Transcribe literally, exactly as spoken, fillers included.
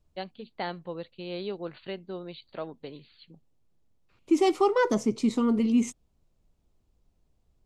e anche il tempo, perché io col freddo mi ci trovo benissimo. Ti sei informata se ci sono degli